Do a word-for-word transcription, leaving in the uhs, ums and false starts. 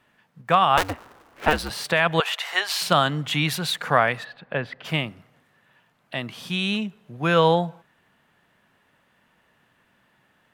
God has established his Son, Jesus Christ, as king, and he will